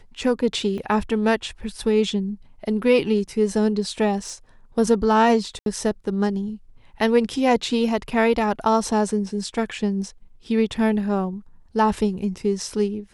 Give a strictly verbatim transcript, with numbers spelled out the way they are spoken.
Chokichi, after much persuasion, and greatly to his own distress, was obliged to accept the money, and when Kihachi had carried out all Sazen's instructions, he returned home, laughing into his sleeve.